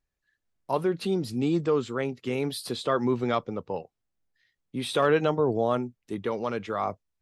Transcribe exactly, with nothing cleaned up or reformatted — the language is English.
Other teams need those ranked games to start moving up in the poll. You start at number one, they don't want to drop.